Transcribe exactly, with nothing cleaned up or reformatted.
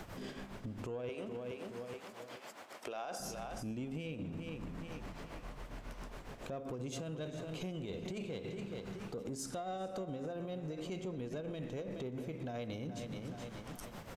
drawing plus living का position रखेंगे, ठीक है। तो इसका तो मेजरमेंट देखिए, जो मेजरमेंट है टेन फीट नाइन इंच